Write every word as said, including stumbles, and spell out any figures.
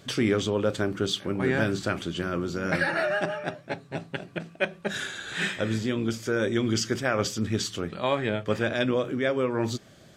Three years old that time, Chris, when oh, the yeah. band started. Yeah, I was. Uh, I was the youngest uh, youngest guitarist in history. Oh yeah. But uh, anyway, yeah, we were around